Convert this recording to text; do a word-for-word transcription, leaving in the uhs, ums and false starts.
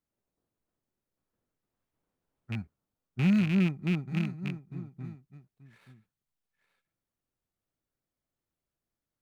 うん。うんうんうんうんうんうんうんうんうんうんうん。